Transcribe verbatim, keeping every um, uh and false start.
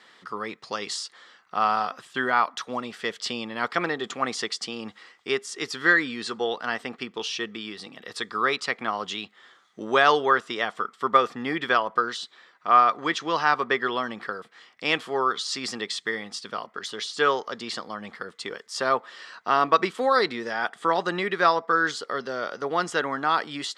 great place uh, throughout twenty fifteen. And now coming into twenty sixteen, it's it's very usable, and I think people should be using it. It's a great technology, well worth the effort for both new developers, uh, which will have a bigger learning curve, and for seasoned, experienced developers. There's still a decent learning curve to it. So, um, but before I do that, for all the new developers or the, the ones that were not used